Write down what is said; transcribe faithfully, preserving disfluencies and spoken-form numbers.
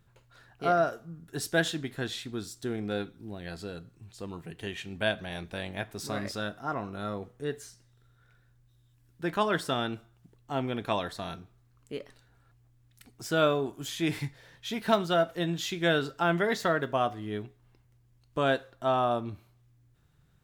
Yeah. Uh, especially because she was doing the, like I said, summer vacation Batman thing at the sunset. Right. I don't know. It's... They call her son. I'm going to call her son. Yeah. So she she comes up and she goes, I'm very sorry to bother you, but um,